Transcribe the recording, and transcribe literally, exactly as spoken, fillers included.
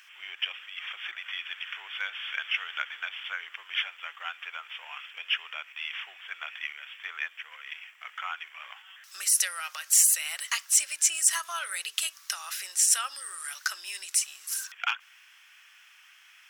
We adjust the facilities in the process, ensuring that the necessary permissions are granted and so on to ensure that the folks in that area still enjoy a carnival. Mister Roberts said activities have already kicked off in some rural communities.